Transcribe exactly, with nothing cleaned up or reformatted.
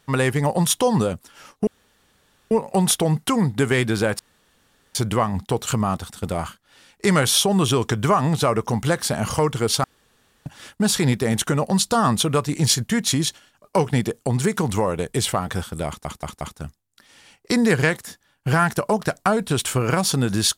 samenlevingen ontstonden. Hoe ontstond toen de wederzijdse dwang tot gematigd gedrag? Immers, zonder zulke dwang zouden complexe en grotere samenlevingen misschien niet eens kunnen ontstaan, zodat die instituties ook niet ontwikkeld worden, is vaker gedacht. Indirect raakte ook de uiterst verrassende discussie